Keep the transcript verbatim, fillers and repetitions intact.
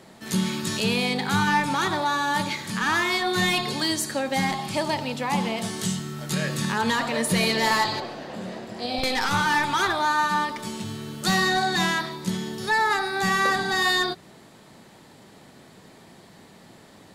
In our monologue, I like Lou's Corvette. He'll let me drive it. Okay. I'm not gonna say that. In our monologue, la la, la la la.